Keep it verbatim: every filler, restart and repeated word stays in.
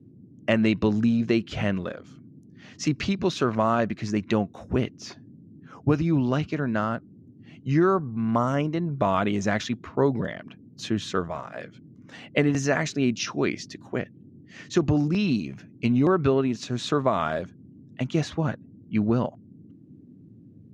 and they believe they can live. See, people survive because they don't quit. Whether you like it or not, your mind and body is actually programmed to survive. And it is actually a choice to quit. So believe in your ability to survive, and guess what? You will.